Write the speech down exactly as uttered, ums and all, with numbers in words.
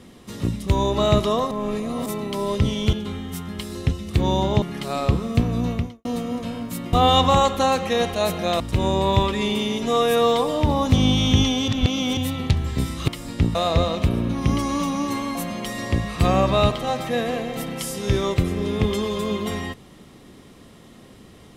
戸惑うようにとかう羽ばたけたか鳥のように羽ばたけ強く